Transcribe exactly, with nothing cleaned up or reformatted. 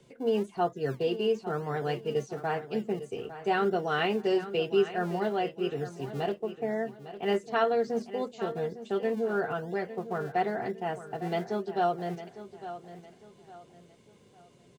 means healthier babies who are more likely to survive infancy. Down the line, those babies are more likely to receive medical care, and as toddlers and school children, children who are on W I C perform better on tests of mental development